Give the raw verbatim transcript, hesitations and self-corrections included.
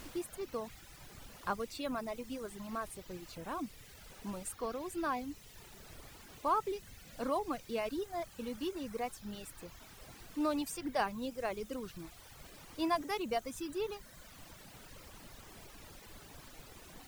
из цветов. А вот чем она любила заниматься по вечерам, мы скоро узнаем. Павлик, Рома и Арина любили играть вместе, но не всегда они играли дружно. Иногда ребята сидели